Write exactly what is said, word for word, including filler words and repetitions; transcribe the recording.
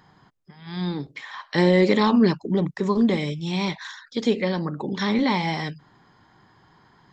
Ừm. Ê, cái đó là cũng là một cái vấn đề nha, chứ thiệt ra là mình cũng thấy là